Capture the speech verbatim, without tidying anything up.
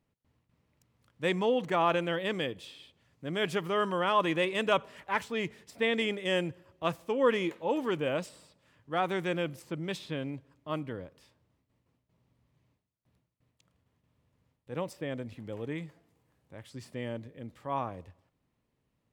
They mold God in their image, the image of their morality. They end up actually standing in authority over this rather than in submission under it. They don't stand in humility. They actually stand in pride.